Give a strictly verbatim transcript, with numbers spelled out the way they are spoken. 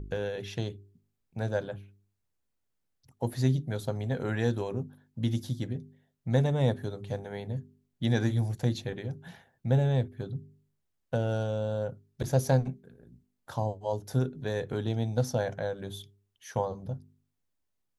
e, şey ne derler? Ofise gitmiyorsam yine öğleye doğru bir iki gibi menemen yapıyordum kendime yine. Yine de yumurta içeriyor. Menemen yapıyordum. Ee, Mesela sen e, kahvaltı ve öğle yemeğini nasıl ay- ayarlıyorsun şu anda?